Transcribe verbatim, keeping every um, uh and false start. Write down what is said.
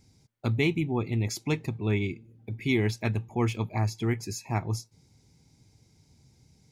A baby boy inexplicably appears at the porch of Asterix's house.